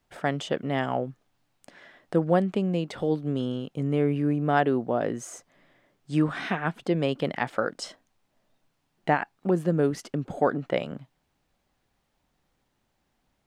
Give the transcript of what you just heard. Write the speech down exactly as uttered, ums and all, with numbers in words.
friendship now, the one thing they told me in their Yuimaru was, you have to make an effort. That was the most important thing.